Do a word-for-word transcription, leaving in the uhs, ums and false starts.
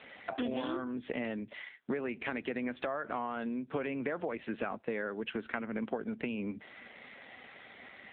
platforms mm-hmm. and really kind of getting a start on putting their voices out there, which was kind of an important theme.